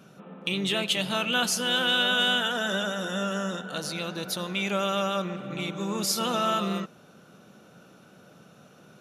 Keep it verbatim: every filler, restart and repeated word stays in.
اینجا که هر لحظه از یاد تو میرم میبوسم،